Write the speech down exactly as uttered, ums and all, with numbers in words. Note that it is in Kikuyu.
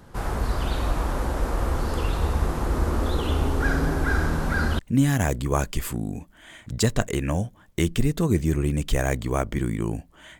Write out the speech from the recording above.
Nĩ ya rangi wa kĩbuu. Njata ĩno ĩkĩrĩtwo gĩthiũrũrĩ-inĩ kĩa rangi wa mbirũirũ.